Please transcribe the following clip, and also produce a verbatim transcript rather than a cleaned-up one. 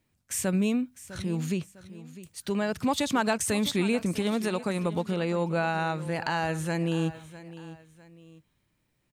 קסמים חיובי. זאת אומרת, כמו שיש מעגל קסמים שלילי, אתם מכירים את זה, לא קיים בבוקר ליוגה, ואז אני